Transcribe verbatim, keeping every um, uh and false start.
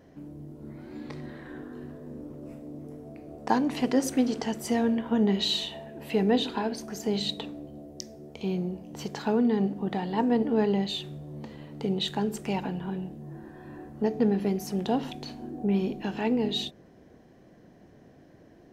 Dann für das Meditation habe ich für mich rausgesucht in Zitronen- oder Lemonölig, den ich ganz gerne habe. Nicht nur wenn es zum Duft, aber reinisch.